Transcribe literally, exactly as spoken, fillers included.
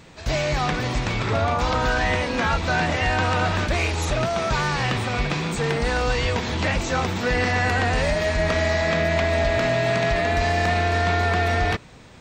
Rolling up the hill, beat your eyes until you catch your fill.